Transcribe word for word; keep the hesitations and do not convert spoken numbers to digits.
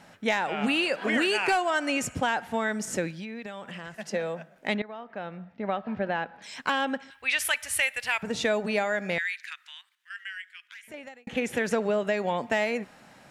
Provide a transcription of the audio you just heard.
Yeah, uh, we we, we go on these platforms so you don't have to. And you're welcome. You're welcome for that. Um, we just like to say at the top of the show, we are a married couple. We're a married couple. I say that in case there's a will they, won't they.